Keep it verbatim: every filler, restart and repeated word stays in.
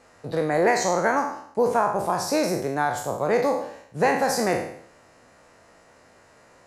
Το τριμελές όργανο που θα αποφασίζει την άρση του απορρίτου δεν θα συμμετέχει.